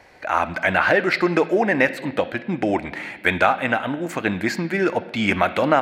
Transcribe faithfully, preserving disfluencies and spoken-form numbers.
Abend, eine halbe Stunde ohne Netz und doppelten Boden. Wenn da eine Anruferin wissen will, ob die Madonna